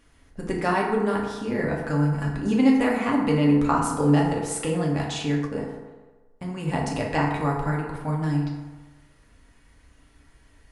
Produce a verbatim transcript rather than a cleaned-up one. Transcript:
But the guide would not hear of going up, even if there had been any possible method of scaling that sheer cliff, and we had to get back to our party before night.